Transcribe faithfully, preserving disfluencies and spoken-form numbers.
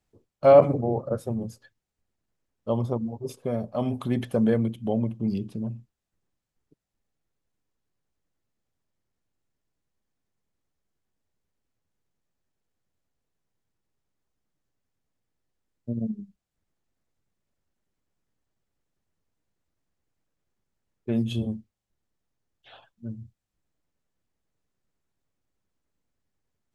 Amo essa música. Amo essa música. Amo o clipe também, é muito bom, muito bonito, né? Hum, Entendi. Hum.